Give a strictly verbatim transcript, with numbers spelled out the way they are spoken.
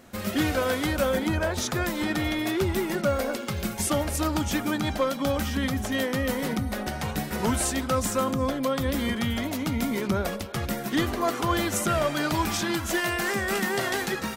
Ира, Ира, Ирочка, Ирина, солнце лучик в непогожий день. Будь всегда со мной, моя Ирина, и в плохой, и в самый лучший день.